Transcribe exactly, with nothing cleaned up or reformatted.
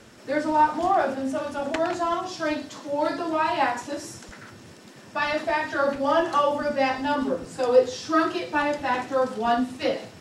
There's a lot more of them, so it's a horizontal shrink toward the y-axis by a factor of one over that number. So it shrunk it by a factor of one-fifth.